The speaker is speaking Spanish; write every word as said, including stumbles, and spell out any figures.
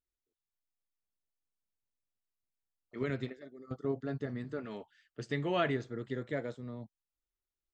Y bueno, ¿tienes algún otro planteamiento? No, pues tengo varios, pero quiero que hagas uno.